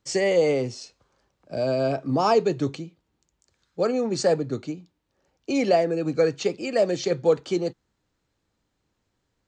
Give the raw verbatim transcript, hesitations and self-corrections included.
says, my beduki. What do you mean when we say beduki? Elam, and then we got to check. Elam and Shebot Kinet.